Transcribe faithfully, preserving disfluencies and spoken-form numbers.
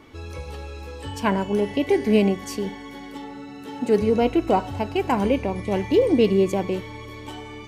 ছানাগুলোকে একটু ধুয়ে নিচ্ছি। যদিও বা একটু টক থাকে তাহলে টক জলটি বেরিয়ে যাবে।